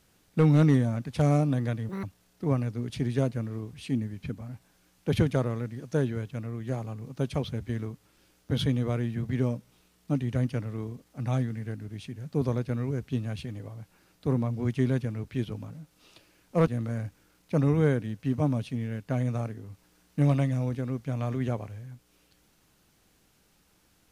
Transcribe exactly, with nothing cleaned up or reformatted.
လုပ်ငန်းတွေကတခြားနိုင်ငံတွေမှာသူ့အနေနဲ့သူအခြေချကျွန်တော်တို့ရှိနေပြီဖြစ်ပါတယ်တချို့ကြတော့လည်းဒီအသက်အရွယ်ကျွန်တော်တို့ရလာလို့အသက်၆၀ပြည့်လို့ပြင်ဆင်နေပါလေယူပြီးတော့နော်ဒီတိုင်းကျွန်တော်တို့အနားယူနေတဲ့လူတွေရှိတယ်တိုးတော်လည်းကျွန်တော်တို့ရဲ့ပညာရှင်တွေပါပဲတိုးတော်မှာငွေကြေးလည်းကျွန်တော်တို့ပြည့်စုံပါတယ်အဲ့တော့ကျွန်တော်ကျွန်တော်တို့ရဲ့ဒီပြည်ပမှာရှိနေတဲ့တိုင်းရင်းသားတွေကိုမြန်မာနိုင်ငံကိုကျွန်တော်တို့ပြန်လာလို့ရပါတယ်